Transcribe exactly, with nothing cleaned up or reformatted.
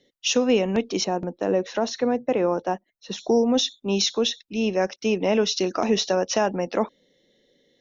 Suvi on nutiseadmetele üks raskemaid perioode, sest kuumus, niiskus, liiv ja aktiivne elustiil kahjustavad seadmeid rohkem.